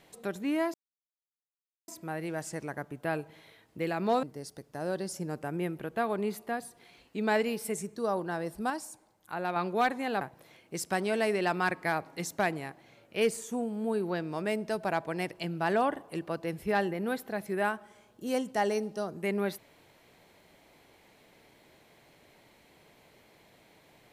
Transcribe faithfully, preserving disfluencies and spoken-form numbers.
Estos días, Madrid va a ser la capital de la moda, de espectadores, sino también protagonistas, y Madrid se sitúa una vez más a la vanguardia en la española y de la marca España. Es un muy buen momento para poner en valor el potencial de nuestra ciudad y el talento de nuestra